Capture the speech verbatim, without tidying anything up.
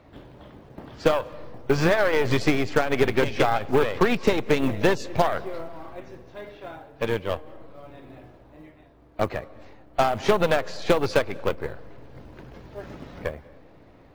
So this is Harry, as you see, he's trying to get a good shot. We're pre-taping this part. It's a tight shot. How do you, Joe? Okay. Uh, show the next, show the second clip here. Okay.